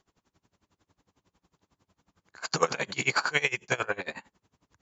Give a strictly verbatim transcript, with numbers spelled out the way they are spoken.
Кто такие хейтеры?